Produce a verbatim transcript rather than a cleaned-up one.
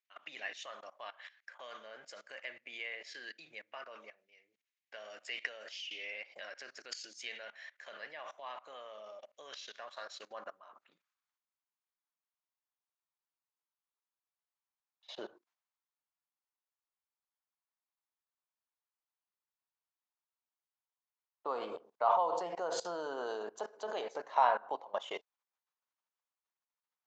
币来算的话，可能整个 M B A 是一年半到两年的这个学呃这这个时间呢，可能要花个二十到三十万的马币。是。对，然后这个是这这个也是看不同的学